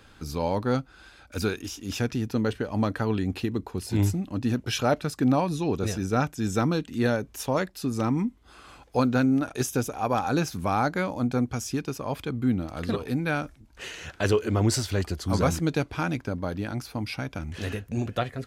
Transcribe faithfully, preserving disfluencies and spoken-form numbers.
Sorge. Also ich, ich hatte hier zum Beispiel auch mal Caroline Kebekus sitzen mhm. und die beschreibt das genau so, dass ja. sie sagt, sie sammelt ihr Zeug zusammen und dann ist das aber alles vage und dann passiert das auf der Bühne. Also genau. in der... Also man muss das vielleicht dazu aber sagen. Aber was ist mit der Panik dabei, die Angst vorm Scheitern? Ja, der, darf ich ganz